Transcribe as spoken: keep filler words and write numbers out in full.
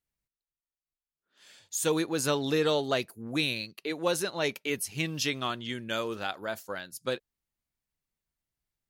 So it was a little like wink. It wasn't like it's hinging on, you know, that reference, but